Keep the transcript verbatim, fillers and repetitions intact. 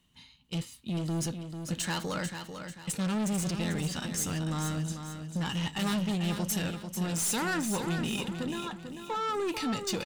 if you lose a, a traveler, it's not always easy to get a refund. So I love not. I love being able to reserve what we need, but not fully commit to it.